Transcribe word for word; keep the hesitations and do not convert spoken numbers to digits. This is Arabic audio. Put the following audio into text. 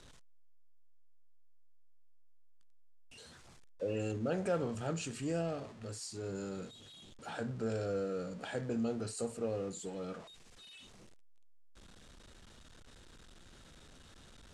آه، المانجا ما بفهمش فيها، بس آه، بحب آه، بحب المانجا الصفراء الصغيرة.